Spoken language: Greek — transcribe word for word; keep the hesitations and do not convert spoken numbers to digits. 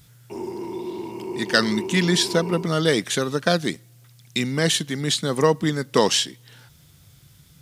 Η κανονική λύση θα έπρεπε να λέει: ξέρετε κάτι, η μέση τιμή στην Ευρώπη είναι τόση.